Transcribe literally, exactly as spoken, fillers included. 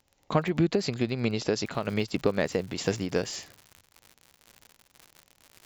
contributors including ministers economists diplomats and business leaders